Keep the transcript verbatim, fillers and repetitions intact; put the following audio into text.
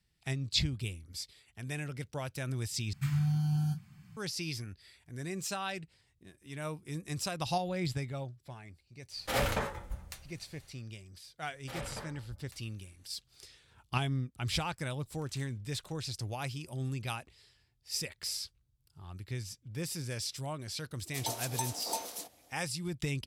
and two games. And then it'll get brought down to a season. For a season. And then inside, you know, in, inside the hallways, they go, fine. He gets he gets fifteen games. Uh, he gets suspended for fifteen games. I'm I'm shocked, and I look forward to hearing the discourse as to why he only got six. Uh, because this is as strong as circumstantial evidence as you would think